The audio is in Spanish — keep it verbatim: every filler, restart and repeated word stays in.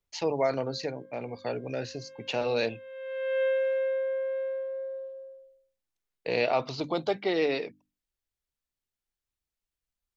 urbano, no sé si a lo, a lo mejor alguna vez has escuchado de él. Eh, ah, pues se cuenta que